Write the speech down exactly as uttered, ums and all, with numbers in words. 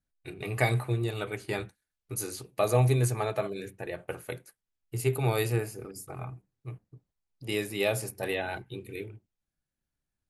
en en Cancún y en la región. Entonces, pasar un fin de semana también estaría perfecto. Y sí, como dices, o sea, diez días estaría increíble.